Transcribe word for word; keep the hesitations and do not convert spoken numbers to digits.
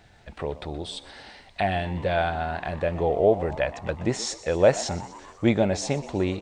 Pro Tools, and, uh, and then go over that. But this uh, lesson, we're going to simply